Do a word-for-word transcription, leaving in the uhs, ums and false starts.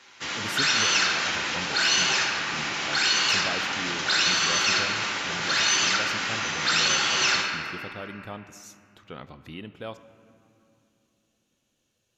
Und es sind einfach Longbow-Spiele, die halt zum Beispiel nicht werfen können, wenn man die einfach stehen lassen kann und dann in der vier verteidigen kann. Das tut dann einfach weh in den Playoffs.